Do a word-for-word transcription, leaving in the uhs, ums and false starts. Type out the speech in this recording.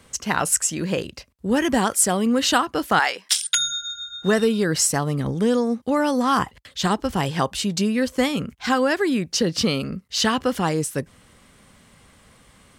tasks you hate? What about selling with Shopify? Whether you're selling a little or a lot, Shopify helps you do your thing, however you cha-ching. Shopify is the